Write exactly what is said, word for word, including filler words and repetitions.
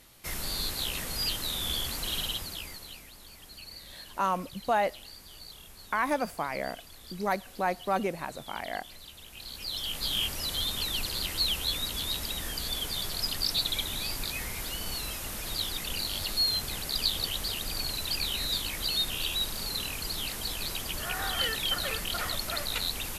Um, but I have a fire, like, like Rugged has a fire.